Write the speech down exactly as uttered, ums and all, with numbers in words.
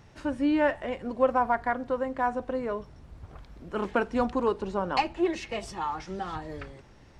Fazia, guardava a carne toda em casa para ele. Repartiam por outros ou não? Aqueles casais mal